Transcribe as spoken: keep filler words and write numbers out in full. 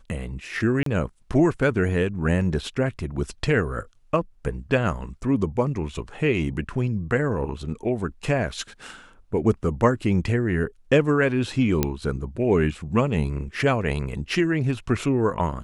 And sure enough, poor Featherhead ran distracted with terror up and down through the bundles of hay, between barrels and over casks, but with the barking terrier ever at his heels and the boys running, shouting, and cheering his pursuer on.